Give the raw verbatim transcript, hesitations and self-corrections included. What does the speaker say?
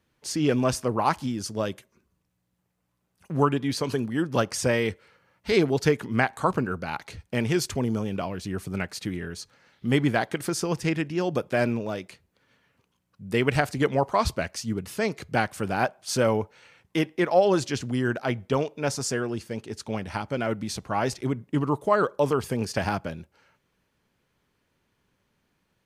see unless the Rockies like were to do something weird, like say, hey, we'll take Matt Carpenter back and his twenty million dollars a year for the next two years. Maybe that could facilitate a deal, but then like they would have to get more prospects, you would think, back for that. So it it all is just weird. I don't necessarily think it's going to happen. I would be surprised. It would it would require other things to happen.